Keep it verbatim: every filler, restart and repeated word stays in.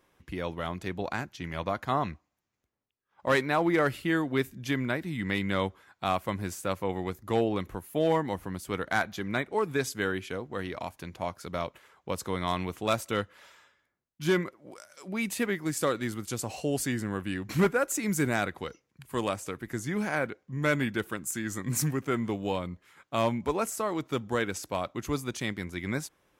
p l roundtable at gmail dot com. All right, now we are here with Jim Knight, who you may know uh, from his stuff over with Goal and Perform, or from his Twitter at Jim Knight, or this very show where he often talks about what's going on with Leicester. Jim, we typically start these with just a whole season review, but that seems inadequate for Leicester because you had many different seasons within the one. Um, but let's start with the brightest spot, which was the Champions League. And this